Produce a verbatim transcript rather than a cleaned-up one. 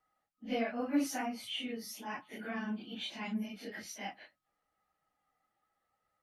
Their oversized shoes slapped the ground each time they took a step.